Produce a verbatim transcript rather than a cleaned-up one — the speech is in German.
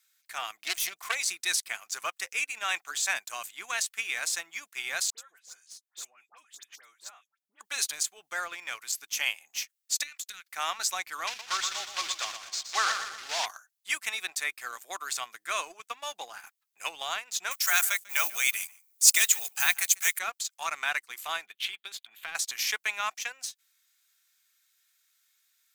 com gives you crazy discounts of up to eighty-nine percent off U S P S and U P S services. So when post shows up, your business will barely notice the change. Stamps dot com is like your own personal post office, wherever you are. You can even take care of orders on the go with the mobile app. No lines, no traffic, no waiting. Schedule package pickups, automatically find the cheapest and fastest shipping options,